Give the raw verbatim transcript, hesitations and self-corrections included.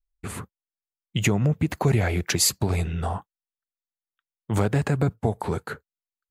йому підкоряючись плинно. Веде тебе поклик,